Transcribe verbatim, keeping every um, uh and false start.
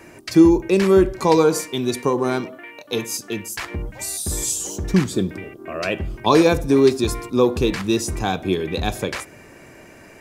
To invert colors in this program, it's it's too simple, all right? All you have to do is just locate this tab here, the effects.